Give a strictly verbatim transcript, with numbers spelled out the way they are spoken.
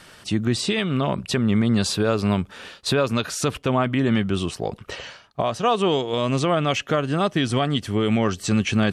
Тига семь, но, тем не менее, связанным, связанных с автомобилями, безусловно. Сразу называю наши координаты, и звонить вы можете, начиная